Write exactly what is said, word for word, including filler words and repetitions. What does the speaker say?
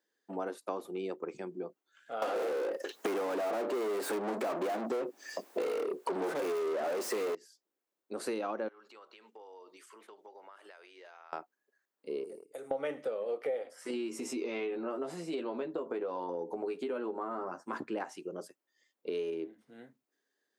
como ahora Estados Unidos, por ejemplo. Eh, pero la verdad que soy muy cambiante, eh, como que a veces, no sé, ahora en el último tiempo disfruto un poco más la vida. Eh, ¿El momento o qué? Sí, sí, sí, eh, no, no sé si el momento, pero como que quiero algo más, más clásico, no sé. Eh, uh-huh.